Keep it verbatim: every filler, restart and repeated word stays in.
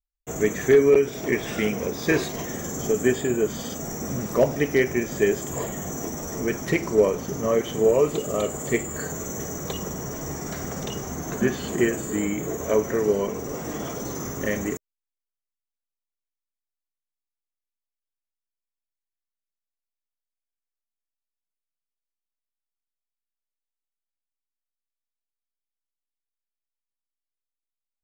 which favors its being a cyst. So this is a complicated cyst with thick walls. Now its walls are thick. This is the outer wall and the